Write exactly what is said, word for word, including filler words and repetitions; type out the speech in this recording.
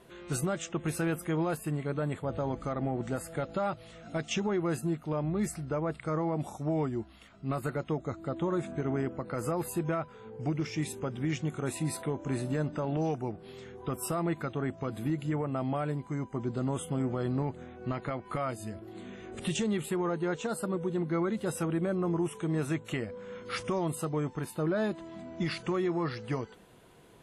Знать, что при советской власти никогда не хватало кормов для скота, отчего и возникла мысль давать коровам хвою, на заготовках которой впервые показал себя будущий сподвижник российского президента Лобов, тот самый, который подвиг его на маленькую победоносную войну на Кавказе. В течение всего радиочаса мы будем говорить о современном русском языке, что он собой представляет и что его ждет.